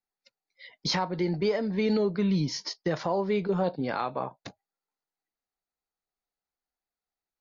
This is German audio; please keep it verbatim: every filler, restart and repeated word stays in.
Ich habe den B M W nur geleast, der V W gehört mir aber.